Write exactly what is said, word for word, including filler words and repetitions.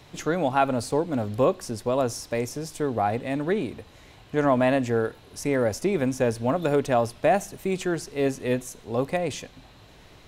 Each room will have an assortment of books as well as spaces to write and read. General Manager Sierra Stevens says one of the hotel's best features is its location.